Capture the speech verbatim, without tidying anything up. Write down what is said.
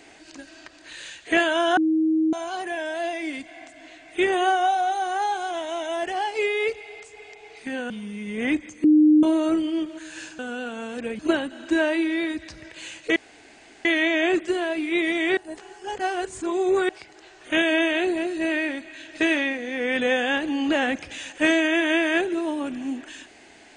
يا ريت يا ريت يا ريت مديت ايدي رسولك لأنك